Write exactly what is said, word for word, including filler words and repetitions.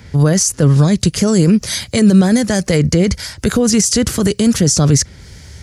West the right to kill him in the manner that they did because he stood for the interest of his